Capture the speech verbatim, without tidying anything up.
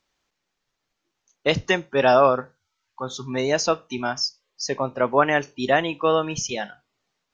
Este emperador, con sus medidas óptimas, se contrapone al tiránico Domiciano.